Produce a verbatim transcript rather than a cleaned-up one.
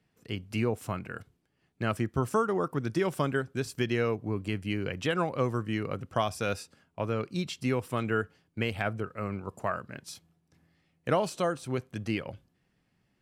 a deal funder. Now, if you prefer to work with a deal funder, this video will give you a general overview of the process, although each deal funder may have their own requirements. It all starts with the deal.